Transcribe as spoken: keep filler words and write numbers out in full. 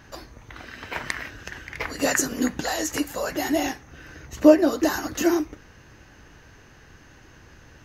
We got some new plastic for it down there. Supporting old Donald Trump.